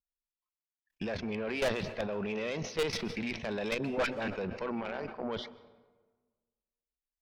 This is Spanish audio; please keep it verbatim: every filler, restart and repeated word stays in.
Las minorías estadounidenses utilizan la lengua tanto en forma oral como escrita.